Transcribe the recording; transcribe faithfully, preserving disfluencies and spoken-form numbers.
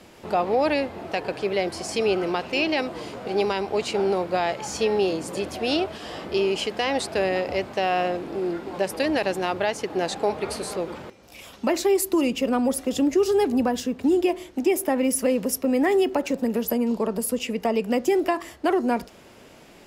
Переговоры, так как являемся семейным отелем, принимаем очень много семей с детьми и считаем, что это достойно разнообразит наш комплекс услуг. Большая история черноморской жемчужины в небольшой книге, где оставили свои воспоминания почетный гражданин города Сочи Виталий Игнатенко, народный артист.